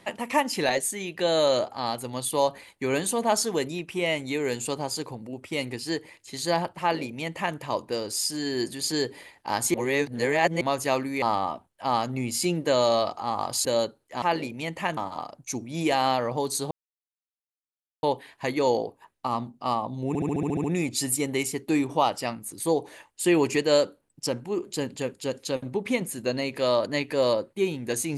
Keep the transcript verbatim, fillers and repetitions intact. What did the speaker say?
它它看起来是一个啊、怎么说？有人说它是文艺片，也有人说它是恐怖片。可是其实它它里面探讨的是，就是啊，现内貌焦虑啊啊、女性的啊的啊它里面探讨啊主义啊，然后之后还有啊啊母母母女之间的一些对话这样子。所以所以我觉得整部整整整整部片子的那个那个电影的性。